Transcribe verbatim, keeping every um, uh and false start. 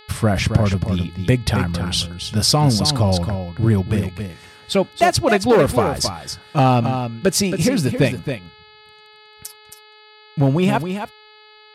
fresh, fresh part, of, part the of the big timers. Big timers. The song, the song was called, called Real Big. Real Big. So, so that's, what, that's it what it glorifies. Um, um, but see, but here's, see, the, here's thing. the thing. When we when have, we have